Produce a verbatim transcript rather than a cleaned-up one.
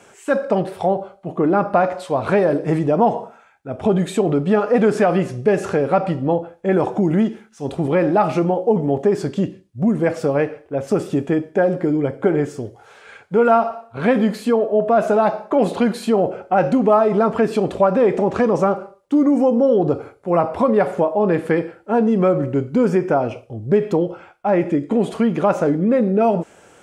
soixante-dix francs pour que l'impact soit réel, évidemment. La production de biens et de services baisserait rapidement et leur coût, lui, s'en trouverait largement augmenté, ce qui bouleverserait la société telle que nous la connaissons. De la réduction, on passe à la construction. À Dubaï, l'impression trois D est entrée dans un tout nouveau monde. Pour la première fois, en effet, un immeuble de deux étages en béton a été construit grâce à une énorme